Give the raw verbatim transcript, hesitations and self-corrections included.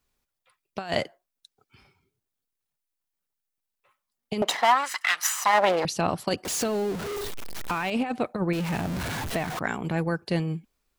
But in terms of serving yourself, like, so I have a rehab background. I worked in